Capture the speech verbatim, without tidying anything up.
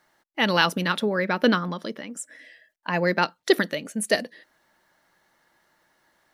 and allows me not to worry about the non-lovely things. I worry about different things instead.